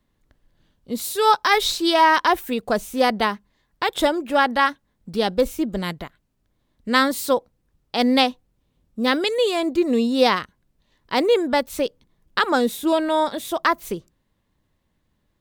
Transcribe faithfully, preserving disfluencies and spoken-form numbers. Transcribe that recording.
Nsuo ahwea afiri Kwasiada atwam dwoada de abesi Benada. Nanso, ene, Nyame ne yɛn di no yie a, anim bɛte ama nsuo no nso ate.